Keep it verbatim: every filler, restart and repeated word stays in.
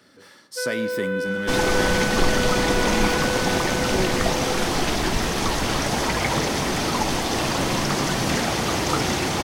say things in the middle of the